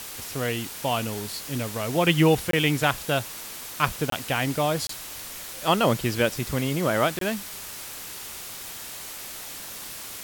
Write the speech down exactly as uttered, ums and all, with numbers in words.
three finals in a row. What are your feelings after after that game, guys? Oh, no one cares about T twenty anyway, right? Do they?